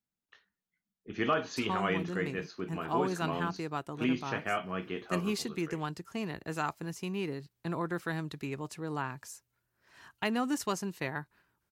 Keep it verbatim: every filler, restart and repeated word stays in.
If you'd like to see how I integrate this with my voice commands, please check out my GitHub repository. Then he should be the one to clean it as often as he needed in order for him to be able to relax. I know this wasn't fair.